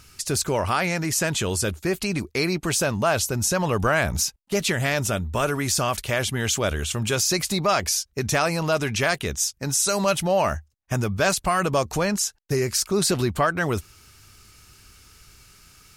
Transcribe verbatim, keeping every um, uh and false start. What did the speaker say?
to score high-end essentials at fifty to eighty percent less than similar brands. Get your hands on buttery soft cashmere sweaters from just sixty bucks, Italian leather jackets, and so much more. And the best part about Quince, they exclusively partner with